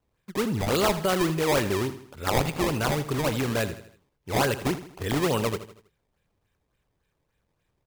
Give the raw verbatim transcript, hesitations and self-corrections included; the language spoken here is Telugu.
నల్ల అద్దాలు ఉండేవాళ్ళు రాజకీయ నాయకులు అయ్యి ఉండాలి. వాళ్ళకి తెలుగు ఉండదు.